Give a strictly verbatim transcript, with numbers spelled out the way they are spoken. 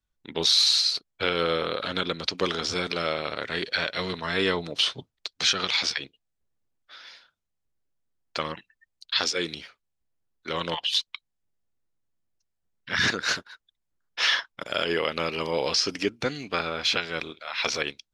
بص، آه انا لما تبقى الغزاله رايقه قوي معايا ومبسوط بشغل حزيني. تمام. حزيني. لو انا مبسوط. ايوه، انا لما ببقى مبسوط جدا بشغل حزيني.